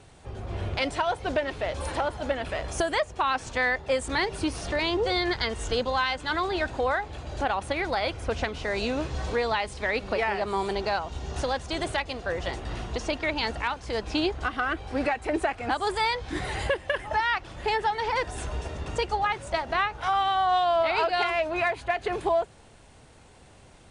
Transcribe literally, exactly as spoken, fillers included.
And tell us the benefits. Tell us the benefits. So this posture is meant to strengthen and stabilize not only your core, but also your legs, which I'm sure you realized very quickly yes. a moment ago. So let's do the second version. Just take your hands out to a T. Uh-huh. We've got ten seconds. Elbows in, back, hands on the hips. Take a wide step back. Oh, there you okay. go. We are stretch and pull.